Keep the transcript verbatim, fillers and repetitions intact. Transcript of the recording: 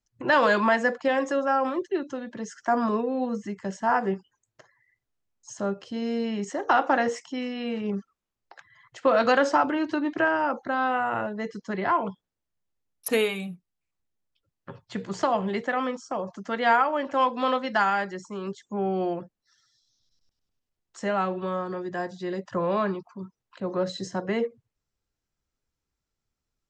Não, eu, mas é porque antes eu usava muito o YouTube pra escutar música, sabe? Só que, sei lá, parece que. Tipo, agora eu só abro o YouTube pra, pra ver tutorial. Sei. Tipo, só, literalmente só. Tutorial ou então alguma novidade, assim, tipo, sei lá, alguma novidade de eletrônico que eu gosto de saber.